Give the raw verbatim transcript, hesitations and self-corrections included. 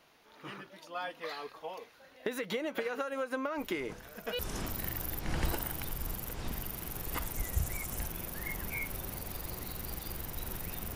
Guinea pigs like uh, alcohol. Is it guinea pig? I thought it was a monkey.